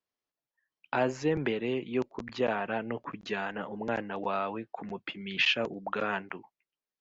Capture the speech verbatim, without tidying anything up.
aze mbere yo kubyara no kujyana umwana wawe kumupimisha ubwandu